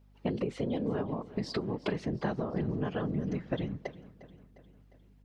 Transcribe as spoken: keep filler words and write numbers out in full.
El diseño nuevo estuvo presentado en una reunión diferente.